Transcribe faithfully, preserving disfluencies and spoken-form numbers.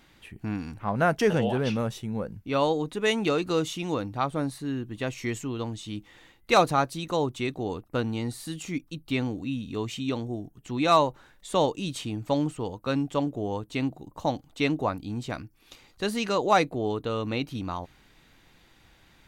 去。嗯，好，那 Jack 你这边有没有新闻？有，我这边有一个新闻，它算是比较学术的东西。调查机构结果，本年失去 一点五亿游戏用户，主要受疫情封锁跟中国监控监管影响。这是一个外国的媒体嘛，